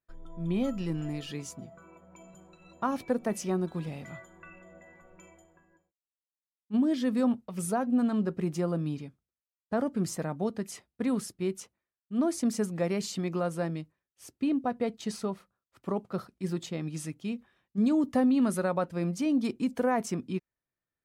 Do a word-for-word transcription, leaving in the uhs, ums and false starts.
медленной жизни. Автор Татьяна Гуляева. Мы живем в загнанном до предела мире. Торопимся работать, преуспеть, носимся с горящими глазами, спим по пять часов, в пробках изучаем языки, неутомимо зарабатываем деньги и тратим их,